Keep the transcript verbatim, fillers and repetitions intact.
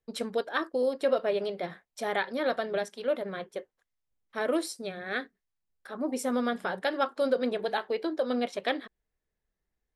Jemput aku, coba bayangin dah, jaraknya delapan belas kilo dan macet. Harusnya kamu bisa memanfaatkan waktu untuk menjemput aku itu untuk mengerjakan